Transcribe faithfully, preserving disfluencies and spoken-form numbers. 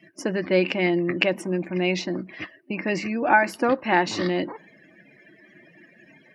so that they can get some information, because you are so passionate